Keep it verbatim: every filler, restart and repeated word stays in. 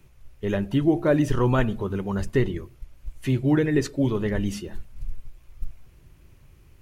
El antiguo cáliz románico del monasterio figura en el escudo de Galicia.